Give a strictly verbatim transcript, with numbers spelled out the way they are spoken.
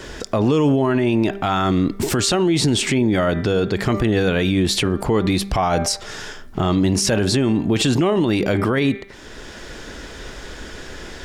A little warning, um, for some reason StreamYard, the, the company that I use to record these pods um, instead of Zoom, which is normally a great